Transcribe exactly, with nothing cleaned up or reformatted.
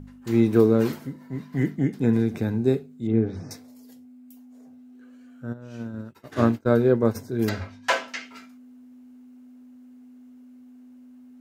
videolar yüklenirken de yeriz. Ha, Antalya bastırıyor.